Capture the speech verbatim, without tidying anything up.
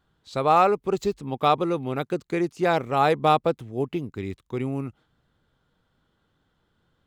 سوال پر٘ژھِتھ ، مُقابلہٕ مُنعقد کٔرِتھ یا رائے باپتھ ووٹنگ کٔرِتھ كٔرِیوُن